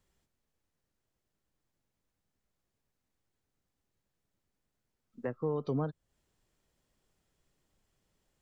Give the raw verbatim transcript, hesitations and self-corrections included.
দেখো তোমার